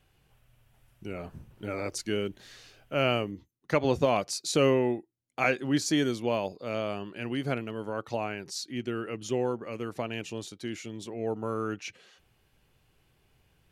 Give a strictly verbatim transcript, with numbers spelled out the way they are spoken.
Yeah. Yeah, that's good. Um, a couple of thoughts. So I, we see it as well. Um, and we've had a number of our clients either absorb other financial institutions or merge